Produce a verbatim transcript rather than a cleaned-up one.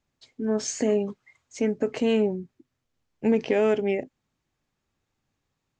No sé, siento que me quedo dormida.